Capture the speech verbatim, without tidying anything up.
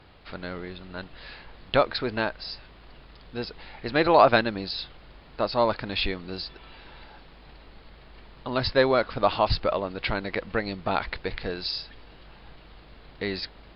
for no reason. And ducks with nets. There's, he's made a lot of enemies. That's all I can assume. There's, unless they work for the hospital and they're trying to get bring him back because he's